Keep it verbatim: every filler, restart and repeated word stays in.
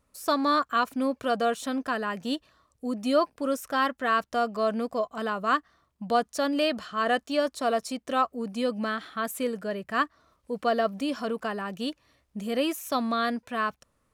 सम्म आफ्नो प्रदर्शनका लागि उद्योग पुरस्कार प्राप्त गर्नुको अलावा बच्चनले भारतीय चलचित्र उद्योगमा हासिल गरेका उपलब्धिहरूका लागि धेरै सम्मान प्राप्त